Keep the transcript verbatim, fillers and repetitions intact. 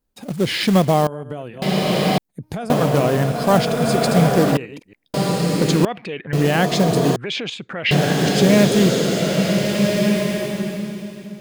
of the Shimabara Rebellion, a peasant rebellion crushed in sixteen thirty-eight, which erupted in reaction to the vicious suppression of Christianity